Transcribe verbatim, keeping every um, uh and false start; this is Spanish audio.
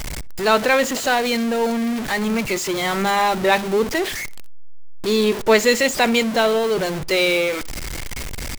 la otra vez estaba viendo un anime que se llama Black Butter. Y pues ese está ambientado durante